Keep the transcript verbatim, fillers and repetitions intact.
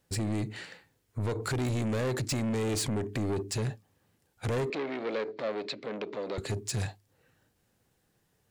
ਸੀ ਵੀ ਵੱਖਰੀ ਹੀ ਮਹਿਕ ਚੀਮੇ ਇਸ ਮਿੱਟੀ ਵਿੱਚ ਹੈ, ਰਹਿ ਕੇ ਵੀ ਵਲੈਤਾਂ ਵਿੱਚ ਪਿੰਡ ਪਾਉਂਦਾ ਖਿੱਚ ਹੈ।